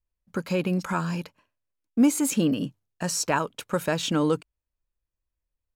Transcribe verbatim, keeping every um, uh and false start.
deprecating pride. Missus Heaney, a stout professional looking